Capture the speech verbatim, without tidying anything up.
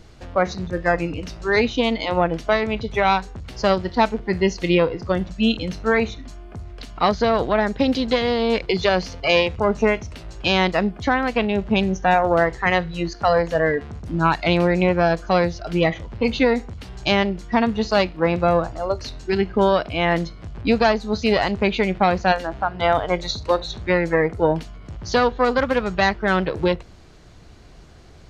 questions regarding inspiration and what inspired me to draw. So the topic for this video is going to be inspiration. Also, what I'm painting today is just a portrait, and I'm trying like a new painting style where I kind of use colors that are not anywhere near the colors of the actual picture, and kind of just like rainbow, and it looks really cool. And you guys will see the end picture, and you probably saw it in the thumbnail, and it just looks very very cool. So for a little bit of a background with